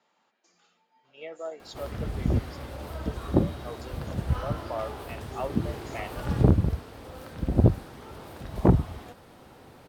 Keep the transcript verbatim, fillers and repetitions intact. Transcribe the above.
Nearby historical buildings include the Tudor houses, Mill Park and Outland Manor.